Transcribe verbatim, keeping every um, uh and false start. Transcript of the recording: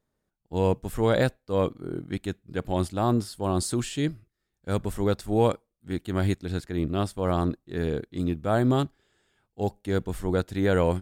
Och på fråga ett då, vilket japanskt land, svarar han sushi. Och på fråga två, vilken var Hitlers älskarinna, svarar han eh, Ingrid Bergman. Och eh, på fråga tre då,